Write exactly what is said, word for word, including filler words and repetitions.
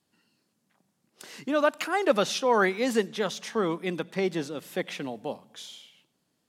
You know, that kind of a story isn't just true in the pages of fictional books.